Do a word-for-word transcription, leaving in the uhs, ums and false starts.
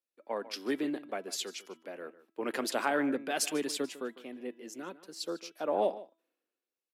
are driven by the search for better. But when it comes to hiring, the best way to search for a candidate is not to search at all.